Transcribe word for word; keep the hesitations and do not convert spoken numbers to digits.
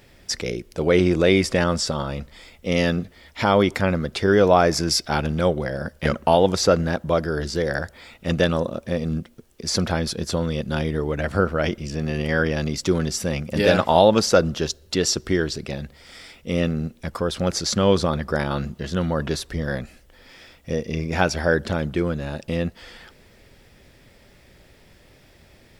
the way he lays down sign, and how he kind of materializes out of nowhere, and yep. all of a sudden that bugger is there, and then and sometimes it's only at night or whatever, right? He's in an area and he's doing his thing, and yeah. then all of a sudden just disappears again. And of course, once the snow's on the ground, there's no more disappearing. He has a hard time doing that, and